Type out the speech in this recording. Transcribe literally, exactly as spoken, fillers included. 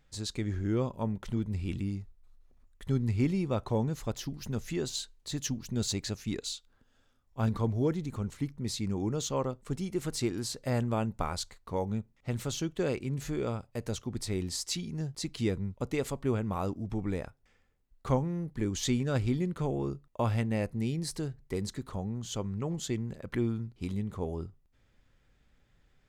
så skal vi høre om Knud den Hellige. Knud den Hellige var konge fra tusind og firs til tusind og seksogfirs, og han kom hurtigt i konflikt med sine undersåtter, fordi det fortælles, at han var en barsk konge. Han forsøgte at indføre, at der skulle betales tiende til kirken, og derfor blev han meget upopulær. Kongen blev senere helgenkåret, og han er den eneste danske konge, som nogensinde er blevet helgenkåret.